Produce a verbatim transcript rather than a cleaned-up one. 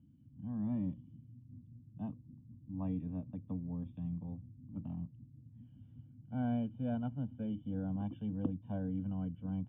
Alright. That light is at, like, the worst angle for that. Alright, so yeah, nothing to say here. I'm actually really tired, even though I drank